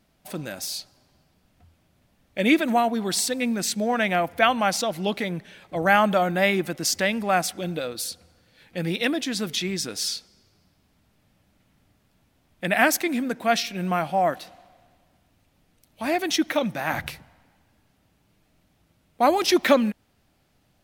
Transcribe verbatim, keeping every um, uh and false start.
in this. And even while we were singing this morning, I found myself looking around our nave at the stained glass windows and the images of Jesus and asking him the question in my heart, why haven't you come back? Why won't you come